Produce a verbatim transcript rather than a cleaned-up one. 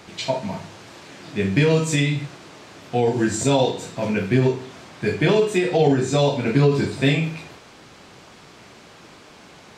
chokma. The ability or result of an ability, the ability or result of an ability to think,